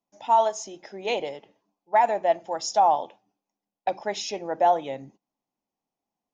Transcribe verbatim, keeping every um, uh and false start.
policy created, rather than forestalled, a Christian rebellion.